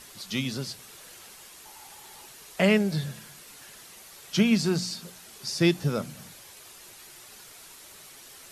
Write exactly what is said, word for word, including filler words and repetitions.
It's Jesus. And Jesus said to them,